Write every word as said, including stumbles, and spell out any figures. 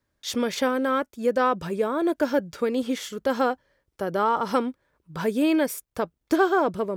श्मशानात् यदा भयानकः ध्वनिः श्रुतः तदा अहं भयेन स्तब्धः अभवम्।